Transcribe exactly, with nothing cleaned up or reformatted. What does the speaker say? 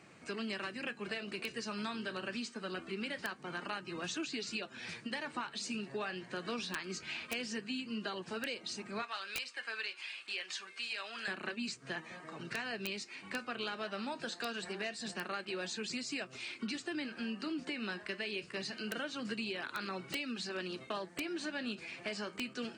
Catalunya Ràdio, recordem que aquest és el nom de la revista de la primera etapa de Ràdio Associació d'ara fa cinquanta-dos anys, és a dir, del febrer. S'acabava el mes de febrer i en sortia una revista, com cada mes, que parlava de moltes coses diverses de Ràdio Associació. Justament d'un tema que deia que es resoldria en el temps a venir. Pel temps a venir és el títol